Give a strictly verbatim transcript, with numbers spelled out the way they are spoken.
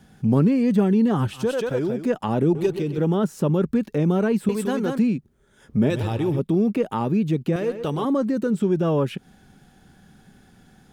મને એ જાણીને આશ્ચર્ય થયું કે આરોગ્ય કેન્દ્રમાં સમર્પિત એમ આર આઈ સુવિધા નથી. મેં ધાર્યું હતું કે આવી જગ્યાએ તમામ અદ્યતન સુવિધાઓ હશે.